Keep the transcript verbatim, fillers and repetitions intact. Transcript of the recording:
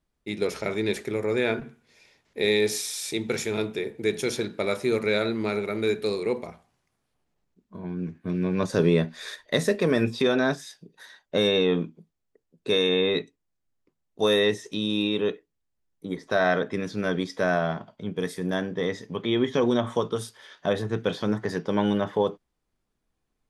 y los jardines que lo rodean es impresionante. De hecho, es el palacio real más grande de toda Europa. Um, no, no no sabía. Ese que mencionas, eh, que puedes ir y estar, tienes una vista impresionante, es, porque yo he visto algunas fotos a veces de personas que se toman una foto